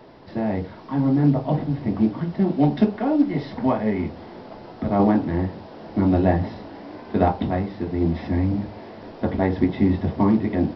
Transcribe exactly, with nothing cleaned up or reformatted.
Say, I remember often thinking, I don't want to go this way. But I went there, nonetheless, to that place of the insane, the place we choose to fight against.